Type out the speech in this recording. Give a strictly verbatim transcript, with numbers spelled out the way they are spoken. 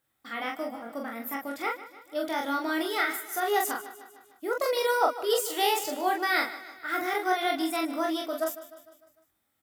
भाडाको घरको भान्साकोठा एउटा रमणीय आश्चर्य छ। यो त मेरो पिस रेस्ट बोर्डमा आधार गरेर डिजाइन गरिएको जस्तो